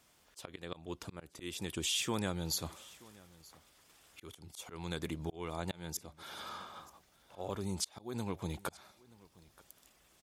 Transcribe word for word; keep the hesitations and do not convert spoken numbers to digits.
자기네가 못한 말 대신해줘 시원해하면서 요즘 젊은 애들이 뭘 아냐면서 어른인 자고 있는 걸 보니까